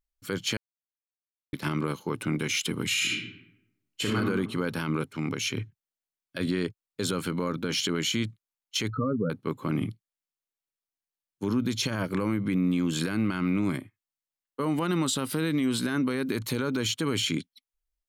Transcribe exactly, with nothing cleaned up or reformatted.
فرچه همراه خودتون داشته باشی. چه مدارکی باید همراهتون باشه؟ اگه اضافه بار داشته باشید چه کار باید بکنید؟ ورود چه اقلامی به نیوزلند ممنوعه؟ به عنوان مسافر نیوزلند باید اطلاع داشته باشید.